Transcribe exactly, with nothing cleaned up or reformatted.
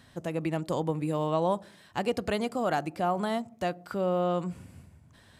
tak aby nám to obom vyhovovalo. Ak je to pre niekoho radikálne, tak uh,